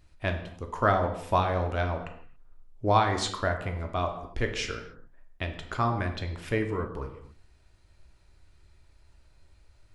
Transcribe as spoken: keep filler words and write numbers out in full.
and the crowd filed out, wisecracking about the picture and commenting favorably.